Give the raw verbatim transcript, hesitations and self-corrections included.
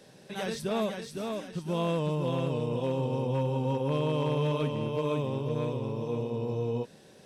یجدا وای وای